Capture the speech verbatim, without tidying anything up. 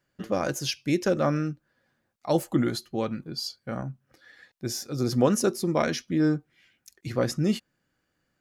war, als es später dann aufgelöst worden ist, ja. Das also, das Monster zum Beispiel, ich weiß nicht